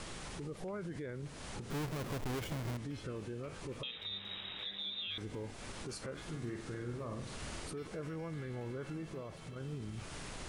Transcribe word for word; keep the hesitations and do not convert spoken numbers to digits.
So before I begin, to prove my preparations in detail, the electrical visible, to sketch them briefly in advance, so that everyone may more readily grasp my meaning.